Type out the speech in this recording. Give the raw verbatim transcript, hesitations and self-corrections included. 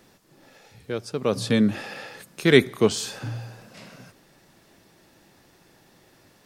Head sõbrad siin kirikus,